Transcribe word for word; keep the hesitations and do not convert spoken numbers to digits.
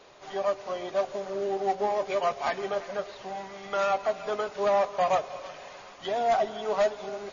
فرت وإذا القبور بعثرت علمت نفس ما قدمت وأخرت. يا أيها الإنسان